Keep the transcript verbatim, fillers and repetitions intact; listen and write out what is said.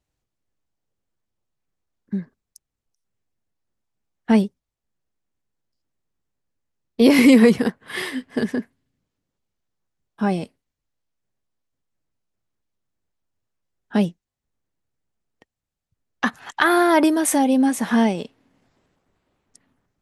うん。はい。いやいやいや。はい。はい。あ、あー、あります、あります。はい。